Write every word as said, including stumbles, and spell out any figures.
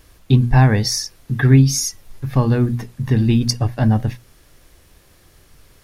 In Paris, Greece followed the lead of another.